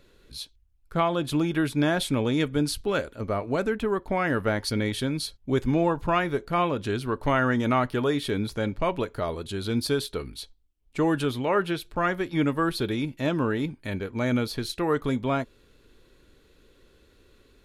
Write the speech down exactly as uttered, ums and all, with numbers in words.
College leaders nationally have been split about whether to require vaccinations, with more private colleges requiring inoculations than public colleges and systems. Georgia's largest private university, Emory, and Atlanta's historically black